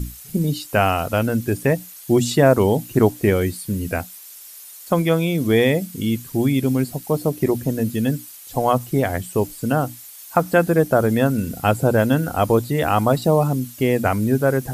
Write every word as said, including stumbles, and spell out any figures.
힘이시다 라는 뜻의 오시아로 기록되어 있습니다. 성경이 왜 이 두 이름을 섞어서 기록했는지는 정확히 알 수 없으나 학자들에 따르면 아사랴는 아버지 아마샤와 함께 남유다를